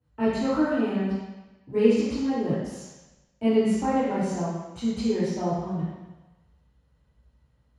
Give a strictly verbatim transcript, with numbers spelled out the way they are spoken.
I took her hand, raised it to my lips, and in spite of myself two tears fell upon it.